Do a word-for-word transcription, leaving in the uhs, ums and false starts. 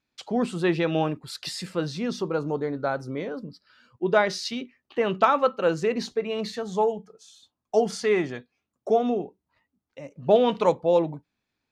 discursos hegemônicos que se faziam sobre as modernidades mesmas, o Darcy tentava trazer experiências outras. Ou seja, como é, bom antropólogo